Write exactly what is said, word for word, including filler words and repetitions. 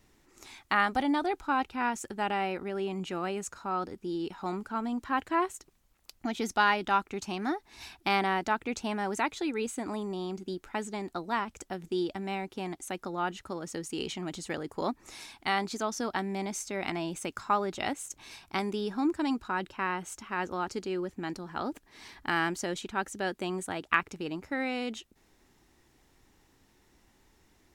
Um, but another podcast that I really enjoy is called the Homecoming Podcast, which is by Doctor Thema. And uh, Doctor Thema was actually recently named the president-elect of the American Psychological Association, which is really cool. And she's also a minister and a psychologist. And the Homecoming Podcast has a lot to do with mental health. Um, so she talks about things like activating courage,